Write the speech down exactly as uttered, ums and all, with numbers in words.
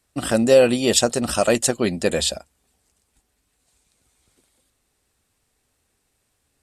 Jendeari esaten jarraitzeko interesa.